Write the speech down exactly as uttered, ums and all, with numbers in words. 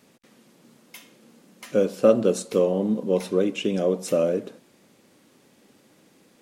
A thunderstorm was raging outside.